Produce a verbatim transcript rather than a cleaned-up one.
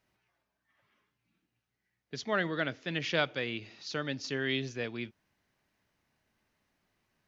This morning we're going to finish up a sermon series that we've